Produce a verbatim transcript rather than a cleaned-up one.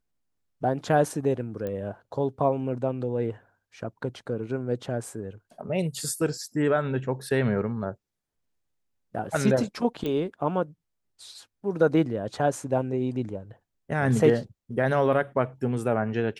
Ben Chelsea derim buraya. Cole Palmer'dan dolayı şapka çıkarırım ve Chelsea derim. Manchester City'yi ben de çok sevmiyorum da. Ya Ben City de çok iyi ama burada değil ya. Chelsea'den de iyi değil yani. Yani yani seç, ge- genel olarak baktığımızda bence de